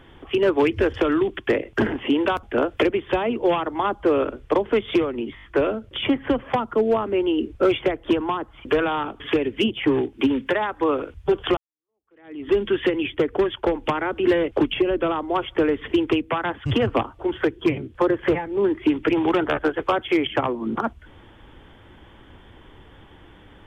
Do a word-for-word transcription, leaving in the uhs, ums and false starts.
ține voită să lupte, fiind dată, trebuie să ai o armată profesionistă. Ce să facă oamenii ăștia chemați de la serviciu, din treabă, toți la realizându-se niște cozi comparabile cu cele de la moaștele Sfintei Parascheva? Cum să chem? Fără să-i anunți, în primul rând, dar să se face eșalonat?